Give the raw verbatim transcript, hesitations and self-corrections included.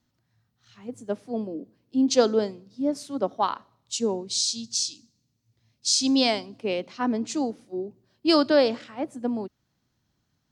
孩子的父母因这论耶稣的话就稀奇，西面给他们祝福，又对孩子的母